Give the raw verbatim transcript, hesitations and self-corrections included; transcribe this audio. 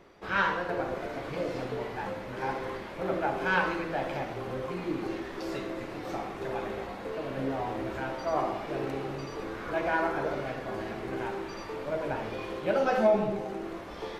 ห้าและจังหวัดประเทศมารวมกันนะครับเพราะลำดับห้านี่เป็นแต่แข่งวันที่สิบถึงสิบสองจังหวัดจังหวัดระยองนะครับก็ยังรายการเราอาจจะทำงานต่อแล้วนะครับก็ไม่เป็นไรเดี๋ยวต้องมาชม